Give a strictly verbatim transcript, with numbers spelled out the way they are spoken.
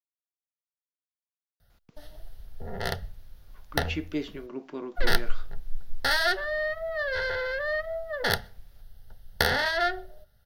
Включи песню группы «Руки вверх».